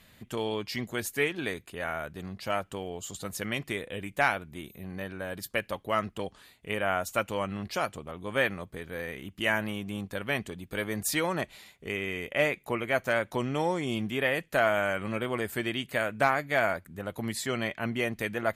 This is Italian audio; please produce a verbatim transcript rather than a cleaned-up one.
cinque Stelle, che ha denunciato sostanzialmente ritardi nel, rispetto a quanto era stato annunciato dal governo per eh, i piani di intervento e di prevenzione. Eh, è collegata con noi in diretta l'onorevole Federica Daga della Commissione Ambiente della